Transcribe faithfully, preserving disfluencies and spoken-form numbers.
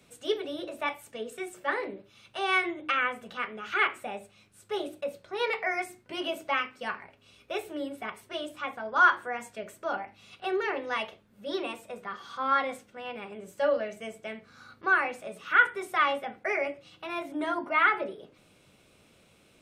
Stevity is that space is fun. And as the Cat in the Hat says, space is planet Earth's biggest backyard. This means that space has a lot for us to explore and learn, like Venus is the hottest planet in the solar system, Mars is half the size of Earth and has no gravity.